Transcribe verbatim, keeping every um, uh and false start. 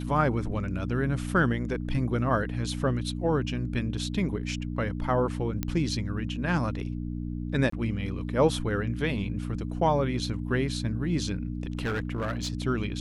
vie with one another in affirming that Penguin art has from its origin been distinguished by a powerful and pleasing originality, and that we may look elsewhere in vain for the qualities of grace and reason that characterize its earliest